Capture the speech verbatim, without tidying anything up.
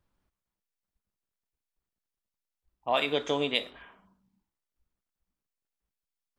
好，一个中一点。